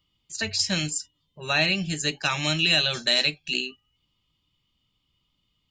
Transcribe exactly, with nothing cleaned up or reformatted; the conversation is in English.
Instructions wiring is commonly allowed directly.